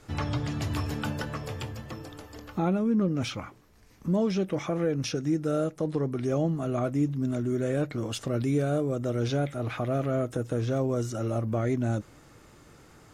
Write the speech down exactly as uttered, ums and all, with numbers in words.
عناوين النشرة: موجة حر شديدة تضرب اليوم العديد من الولايات الأسترالية ودرجات الحرارة تتجاوز الأربعين.